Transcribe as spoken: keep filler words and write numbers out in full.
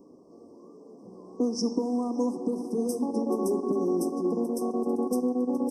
Hoje o bom amor perfeito no meu peito.